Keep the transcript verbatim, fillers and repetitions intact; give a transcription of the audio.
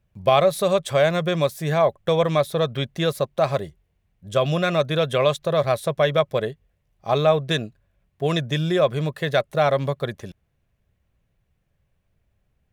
ବାରଶହ ଛୟାନବେ ମସିହା ଅକ୍ଟୋବର ମାସର ଦ୍ୱିତୀୟ ସପ୍ତାହରେ ଯମୁନା ନଦୀର ଜଳସ୍ତର ହ୍ରାସ ପାଇବା ପରେ ଆଲାଉଦ୍ଦିନ୍ ପୁଣି ଦିଲ୍ଲୀ ଅଭିମୁଖେ ଯାତ୍ରା ଆରମ୍ଭ କରିଥିଲେ ।